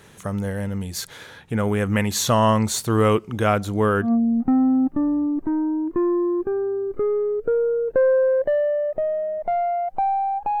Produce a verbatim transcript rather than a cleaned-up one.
from their enemies. You know, we have many songs throughout God's Word.